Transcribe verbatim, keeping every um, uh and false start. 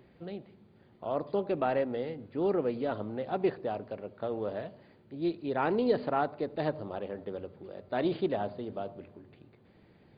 नहीं थी। औरतों के बारे में जो रवैया हमने अब इख्तियार कर रखा हुआ है, ये ईरानी असरात के तहत हमारे यहाँ डेवलप हुआ है। तारीखी लिहाज से ये बात बिल्कुल ठीक है।